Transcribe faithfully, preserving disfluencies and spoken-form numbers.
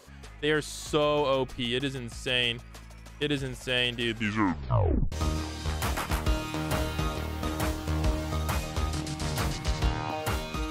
They are so O P. It is insane. It is insane, dude. These are...